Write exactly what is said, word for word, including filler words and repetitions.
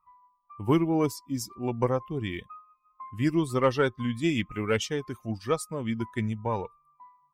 Вырвалась из лаборатории. Вирус заражает людей и превращает их в ужасного вида каннибалов.